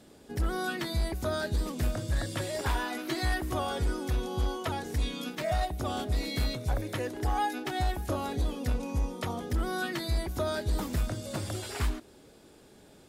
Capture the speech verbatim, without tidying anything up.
Truly for you, I did for you, as you did for me. I became one way for you, I'm truly for you.